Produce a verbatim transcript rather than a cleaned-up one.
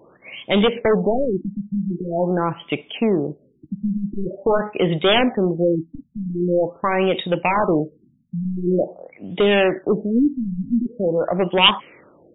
And if they don't, it's a diagnostic cue. The cork is dampened when you're applying it to the body. There is an indicator of a block